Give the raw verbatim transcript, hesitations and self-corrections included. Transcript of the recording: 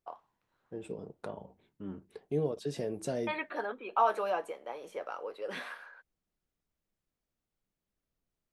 分数很高。嗯，因为我之前在但是可能比澳洲要简单一些吧，我觉得。